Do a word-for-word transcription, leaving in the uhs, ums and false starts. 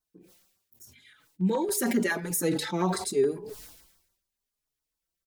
Most academics I talk to